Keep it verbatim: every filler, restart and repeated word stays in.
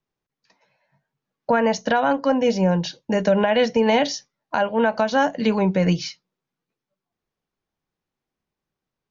Quan es troba en condicions de tornar els diners, alguna cosa li ho impedeix.